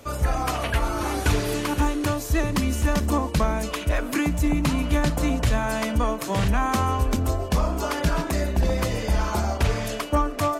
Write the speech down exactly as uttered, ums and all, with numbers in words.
I know say me say go by everything you get the time, but for now. Run go